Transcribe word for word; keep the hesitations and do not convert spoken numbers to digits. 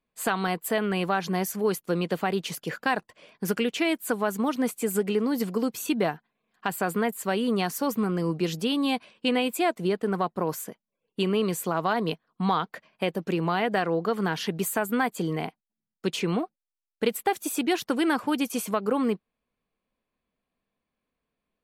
Самое ценное и важное свойство метафорических карт заключается в возможности заглянуть вглубь себя, осознать свои неосознанные убеждения и найти ответы на вопросы. Иными словами, маг — это прямая дорога в наше бессознательное. Почему? Представьте себе, что вы находитесь в огромной